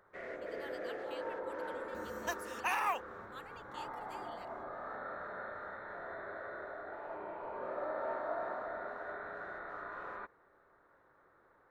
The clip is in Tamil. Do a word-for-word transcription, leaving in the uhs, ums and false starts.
இதனால தான் ஹெல்மெட் போட்டுக்கணும்னு எப்பவும் சொல்றேன். ஆனா நீ கேக்குறதே இல்ல.